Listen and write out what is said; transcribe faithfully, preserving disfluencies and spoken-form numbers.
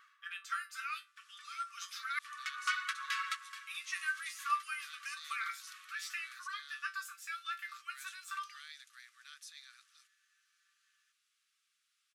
And it turns out the balloon was trapped each and every subway in the Midwest. I stand corrected. That doesn't sound like a coincidence at all. The Gray, we're not seeing a...